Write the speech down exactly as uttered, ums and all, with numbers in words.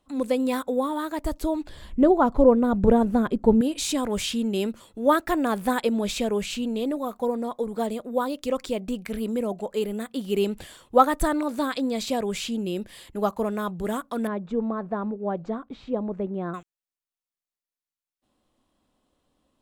muthenya wa wagatatũ nĩ gũgakorwo na mbura thaa ikũmi cia rũcinĩ, wa kana thaa ĩmwe cia rũcinĩ nĩ gũgakorwo na ũrugarĩ wa gĩkĩro kĩa digrii mĩrongo ĩrĩ na igĩrĩ, wa gatano thaa inya cia rũcinĩ nĩ gũgakorwo na mbura ona njuma thaa mũgwanja cia mũthenya.